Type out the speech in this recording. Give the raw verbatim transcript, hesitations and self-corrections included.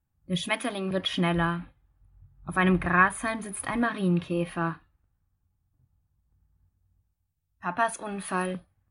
Der Schmetterling wird schneller. Auf einem Grashalm sitzt ein Marienkäfer. Papas Unfall.